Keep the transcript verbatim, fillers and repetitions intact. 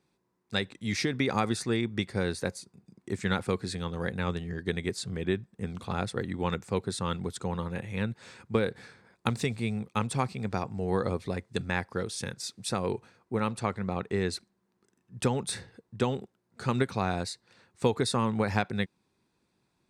like you should be, obviously, because that's, if you're not focusing on the right now, then you're going to get submitted in class, right? You want to focus on what's going on at hand. But I'm thinking, I'm talking about more of like the macro sense. So what I'm talking about is don't, don't come to class, focus on what happened to